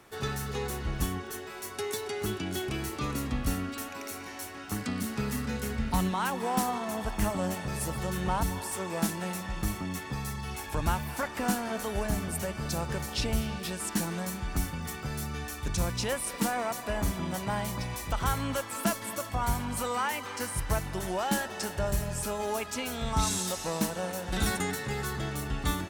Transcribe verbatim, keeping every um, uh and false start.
On my wall, the colors of the maps are running. From Africa, the winds, they talk of change is coming. The torches flare up in the night, the hand that sets the palms alight to spread the word to those who are waiting on the border.